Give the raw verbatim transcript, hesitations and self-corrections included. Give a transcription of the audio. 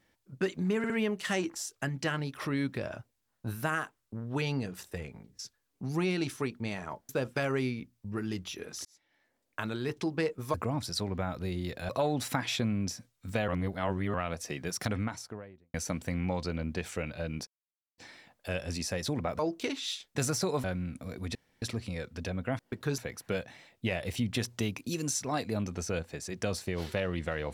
But Miriam Cates and Danny Kruger, that wing of things, really freak me out. They're very religious and a little bit... The Graphs, it's all about the uh, old-fashioned very our reality that's kind of masquerading as something modern and different. And uh, as you say, it's all about... Folkish. There's a sort of... Um, we're just looking at the demographics, but yeah, if you just dig even slightly under the surface, it does feel very, very